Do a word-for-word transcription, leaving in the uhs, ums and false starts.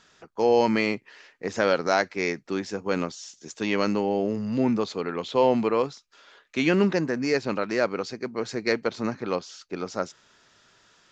come, esa verdad que tú dices, bueno, s- estoy llevando un mundo sobre los hombros, que yo nunca entendí eso en realidad, pero sé que, pues, sé que hay personas que los, que los hacen.